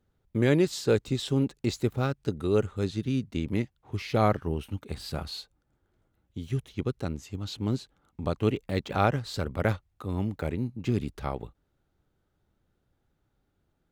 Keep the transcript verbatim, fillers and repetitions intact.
میٲنس سٲتھی سنٛد استعفا تہٕ غیر حٲضری دیہ مےٚ ہشیار روزنک احساس یُتھ یہ بہٕ تنظیمس منٛز بطور ایچ آر سربراہ کٲم کرٕنۍ جٲری تھاوٕ۔